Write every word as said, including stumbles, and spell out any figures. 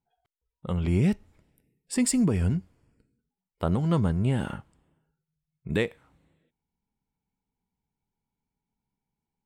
Ang liit? Singsing ba yun? Tanong naman niya. Hindi.